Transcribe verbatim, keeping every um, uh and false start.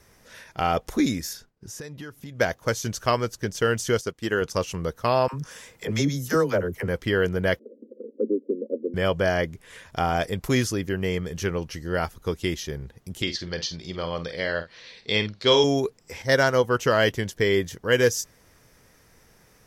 Uh, please send your feedback, questions, comments, concerns to us at peter at slushholm dot com, and maybe your letter can appear in the next edition of the mailbag. Uh, and please leave your name and general geographic location in case we mention the email on the air. And go head on over to our iTunes page, write us